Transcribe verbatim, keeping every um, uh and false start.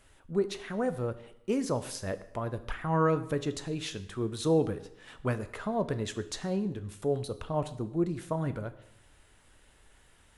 which, however, is offset by the power of vegetation to absorb it, where the carbon is retained and forms a part of the woody fibre,